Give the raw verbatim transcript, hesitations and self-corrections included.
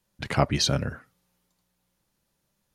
Copy Center.